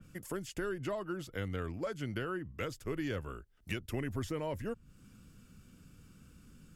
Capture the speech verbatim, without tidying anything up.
French Terry joggers and their legendary best hoodie ever. Get twenty percent off your